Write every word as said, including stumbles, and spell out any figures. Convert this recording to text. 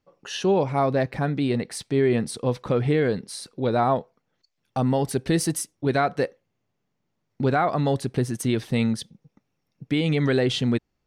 sure how there can be an experience of coherence without a multiplicity, without the, without a multiplicity of things being in relation with